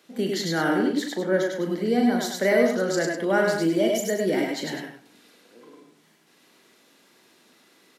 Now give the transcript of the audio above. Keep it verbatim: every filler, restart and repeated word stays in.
antics nòlits correspondrien als preus dels actuals bitllets de viatge.